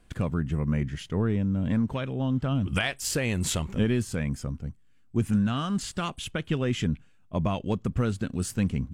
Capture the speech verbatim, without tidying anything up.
coverage of a major story in uh, in quite a long time. That's saying something. It is saying something. With nonstop speculation about what the president was thinking.